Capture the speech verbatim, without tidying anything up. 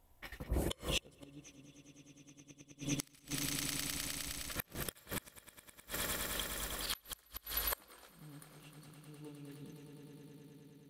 Сейчас найду что-нибудь.